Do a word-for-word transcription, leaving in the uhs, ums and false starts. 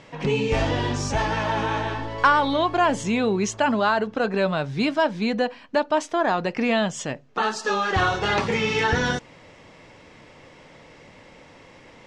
Criança. Alô Brasil, está no ar o programa Viva a Vida da Pastoral da Criança. Pastoral da Criança.